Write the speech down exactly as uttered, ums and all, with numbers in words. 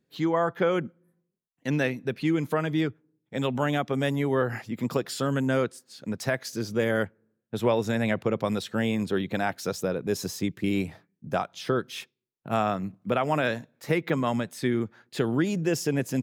Q R code in the, the pew in front of you, and it'll bring up a menu where you can click sermon notes, and the text is there, as well as anything I put up on the screens, or you can access that at this is c p dot church. Um, but I want to take a moment to, to read this in its